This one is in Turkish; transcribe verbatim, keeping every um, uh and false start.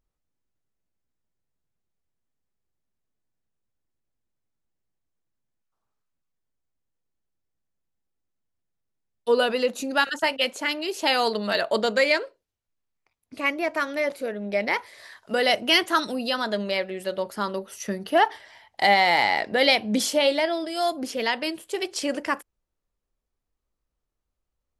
Olabilir. Çünkü ben mesela geçen gün şey oldum, böyle odadayım. Kendi yatağımda yatıyorum gene. Böyle gene tam uyuyamadım bir evde, yüzde doksan dokuz çünkü. Ee, böyle bir şeyler oluyor. Bir şeyler beni tutuyor ve çığlık